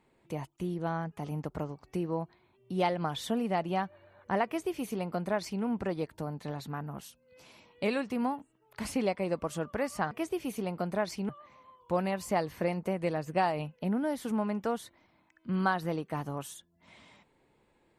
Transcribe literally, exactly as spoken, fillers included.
activa, talento productivo y alma solidaria a la que es difícil encontrar sin un proyecto entre las manos. El último casi le ha caído por sorpresa, que es difícil encontrar sin ponerse al frente de las G A E en uno de sus momentos más delicados.